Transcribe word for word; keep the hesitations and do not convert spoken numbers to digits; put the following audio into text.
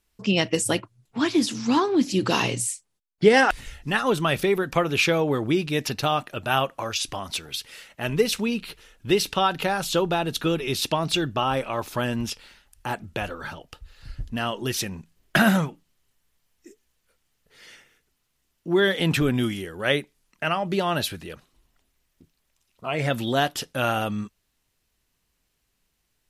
looking at this like, what is wrong with you guys? Yeah. Now is my favorite part of the show where we get to talk about our sponsors. And this week, this podcast, So Bad It's Good, is sponsored by our friends at BetterHelp. Now, listen, we're into a new year, right? And I'll be honest with you. I have let um,